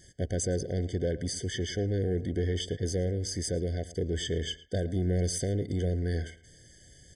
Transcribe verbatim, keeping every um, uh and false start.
و پس از آن که در بیست و ششم اردیبهشت هزار و سیصد و هفتاد و شش در بیمارستان ایرانمهر